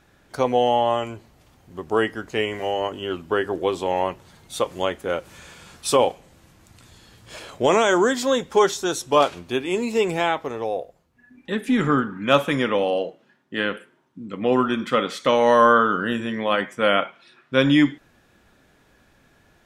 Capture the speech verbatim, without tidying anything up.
come on, the breaker came on, you know, the breaker was on, something like that. So, when I originally pushed this button, did anything happen at all? If you heard nothing at all, if the motor didn't try to start or anything like that, then you